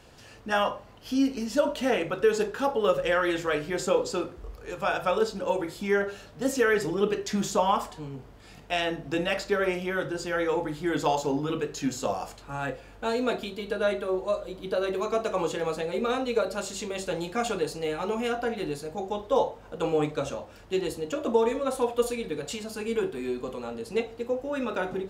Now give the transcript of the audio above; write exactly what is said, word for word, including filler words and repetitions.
Now, he, he's okay, but there's a couple of areas right here. So, so if I, if I listen over here, this area is a little bit too soft. Mm. And the next area here, this area over here is also a little bit too soft. はい。今聞いていただいていただいて分かったかもしれませんが、今アンディが指し示したに箇所ですね。あの辺あたりでですね、こことあともういっ箇所でですね、ちょっとボリュームがソフトすぎるというか小さすぎるということなんですね。で、ここを今から繰り